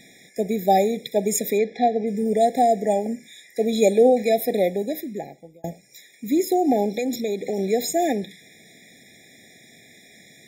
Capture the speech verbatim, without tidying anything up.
कभी वाइट, कभी सफ़ेद था, कभी भूरा था, ब्राउन, कभी येलो हो गया, फिर रेड हो गया, फिर ब्लैक हो गया. We saw mountains made only of sand.